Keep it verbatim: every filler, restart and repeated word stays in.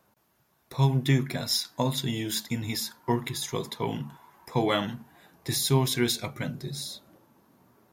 Paul Dukas also used in his orchestral tone poem "The Sorcerer's Apprentice".